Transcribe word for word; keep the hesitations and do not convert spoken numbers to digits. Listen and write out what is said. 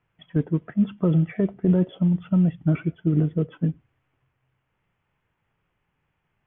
Действие этого принципа означает придать саму ценность нашей цивилизации.